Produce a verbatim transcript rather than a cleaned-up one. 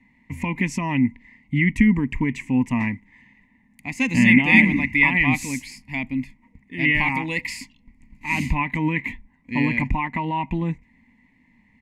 focus on YouTube or Twitch full time. I said the and same thing I, when like the apocalypse am, happened. Adpocalypse. Yeah, Adpocalypse. Yeah. Apocalypse.